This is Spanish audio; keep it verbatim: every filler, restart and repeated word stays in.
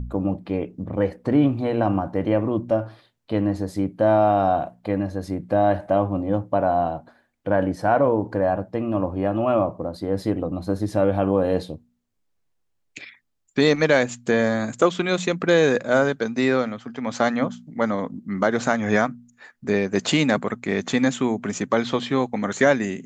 como que restringe la materia bruta que necesita, que necesita Estados Unidos para realizar o crear tecnología nueva, por así decirlo. No sé si sabes algo de eso. Sí, mira, este, Estados Unidos siempre ha dependido en los últimos años, bueno, varios años ya, de, de China, porque China es su principal socio comercial y,